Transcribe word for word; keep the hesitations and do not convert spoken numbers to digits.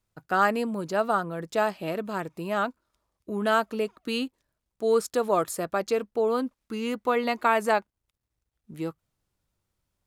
म्हाका आनी म्हज्या वांगडच्या हेर भारतीयांक उणाक लेकपी पोस्ट व्हॉट्सयॅपाचेर पळोवन पीळ पडलें काळजाक. व्यक्ती